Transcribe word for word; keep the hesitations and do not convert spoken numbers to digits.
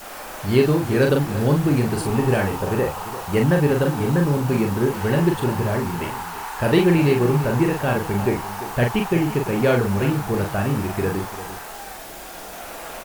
ஏதோ விரதம் நோன்பு என்று சொல்லுகிறாளே தவிர என்ன விரதம் என்ன நோன்பு என்று விளங்கச் சொல்கிறாள் இல்லை. கதைகளிலே வரும் தந்திரக்கார பெண்கள் தட்டி கழிக்க கையாளும் முறையைப் போலத்தானே இருக்கிறது.